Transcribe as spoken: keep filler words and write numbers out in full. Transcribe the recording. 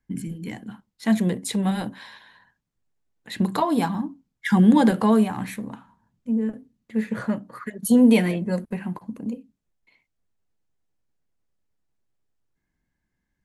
很经典的，像什么什么什么羔羊，沉默的羔羊是吧？那个就是很很经典的一个非常恐怖电影。